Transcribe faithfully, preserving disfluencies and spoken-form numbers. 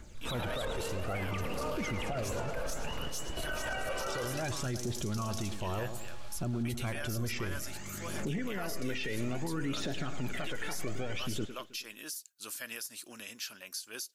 trying to practice the game, which we failed on. So we now save this to an R D file, and we nip out to the machine. Well, here we are at the machine, and I've already set up and cut a couple of versions of Blockchain ist, sofern ihr es nicht ohnehin schon längst wisst,